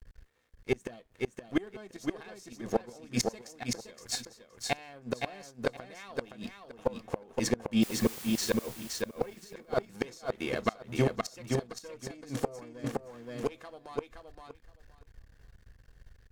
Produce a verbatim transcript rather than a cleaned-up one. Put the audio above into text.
is that is that we're going to still have season four, but only six episodes, and the last, the finale, quote unquote, is going to be is going to be so. So, what do you think about this idea? About doing about six episodes season four, and then wait a couple months, wait a couple months.